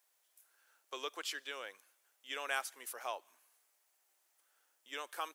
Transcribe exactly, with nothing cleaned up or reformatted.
But look what you're doing. You don't ask me for help. You don't come